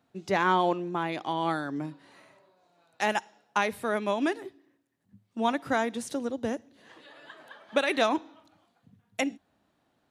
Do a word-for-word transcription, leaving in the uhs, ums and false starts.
down my arm. And I, for a moment, want to cry just a little bit, but I don't. And